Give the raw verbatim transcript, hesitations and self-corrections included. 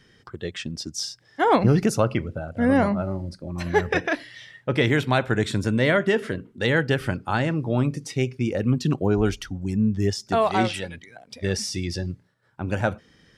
predictions. It's oh. he always gets lucky with that. I, I, don't know. know. I don't know what's going on there. But okay, here's my predictions, and they are different. They are different. I am going to take the Edmonton Oilers to win this division oh, I was gonna do that too. This season. I'm going to have